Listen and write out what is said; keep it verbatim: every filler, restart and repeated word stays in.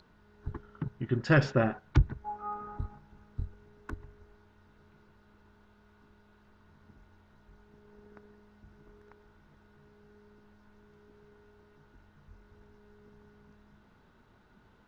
You can test that.